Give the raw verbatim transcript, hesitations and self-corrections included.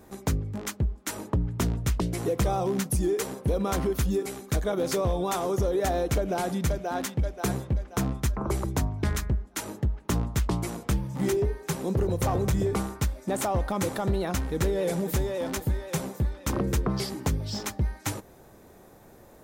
Ye ka untie, be ma hwefie, kakra be so ho a wo so ri a twa na adi twa na adi twa na adi twa na adi. Ye, on promo fa undie. Na sa o come come here, e be ye hu fe ye hu fe.